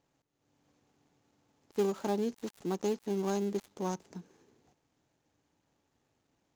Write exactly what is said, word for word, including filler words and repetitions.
телохранитель смотреть онлайн бесплатно